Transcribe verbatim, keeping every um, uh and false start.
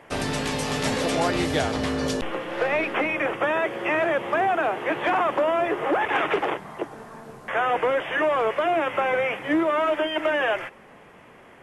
Come on, you got it. The eighteen is back at Atlanta. Good job, boys. Kyle Busch, you are the man, baby. You are the man.